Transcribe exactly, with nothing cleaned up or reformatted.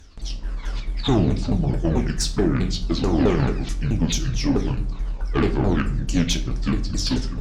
Powerful whole experience is a learner of English enjoyment, a foreign engaging activity setting.